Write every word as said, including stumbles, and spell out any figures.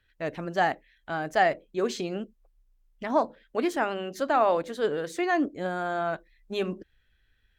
呃，他们在呃在游行，然后我就想知道，就是虽然呃你。